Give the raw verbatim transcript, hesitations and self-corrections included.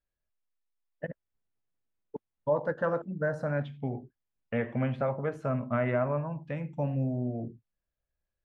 Volta aquela conversa, né? Tipo, é, como a gente estava conversando, a I A ela não tem como